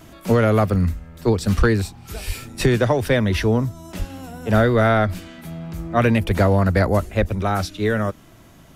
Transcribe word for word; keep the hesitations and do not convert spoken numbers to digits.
All our love and thoughts and prayers to the whole family, Sean. You know, uh, I didn't have to go on about what happened last year, and I